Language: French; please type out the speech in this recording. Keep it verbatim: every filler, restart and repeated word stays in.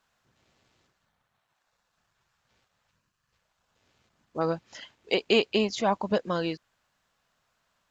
Ouais, ouais. Et, et, et tu as complètement raison.